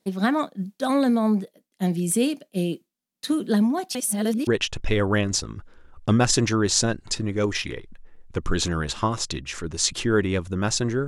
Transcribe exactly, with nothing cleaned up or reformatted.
Et vraiment, dans le monde invisible, et toute la moitié, c'est la vie. Rich to pay a ransom. A messenger is sent to negotiate. The prisoner is hostage for the security of the messenger